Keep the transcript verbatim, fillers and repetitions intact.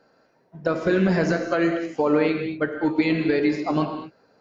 The film has a cult following, but opinion varies among